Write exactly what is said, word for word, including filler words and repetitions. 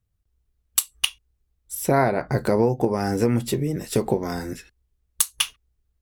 Sarah akaba ow'okubanza omu kibiina ky'okubanza.